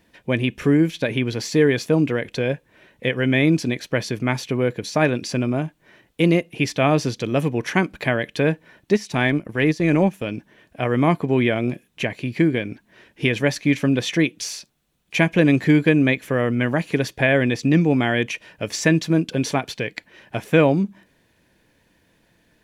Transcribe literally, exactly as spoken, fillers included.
When he proved that he was a serious film director, it remains an expressive masterwork of silent cinema. In it, he stars as the lovable tramp character, this time raising an orphan, a remarkable young Jackie Coogan. He is rescued from the streets. Chaplin and Coogan make for a miraculous pair in this nimble marriage of sentiment and slapstick, a film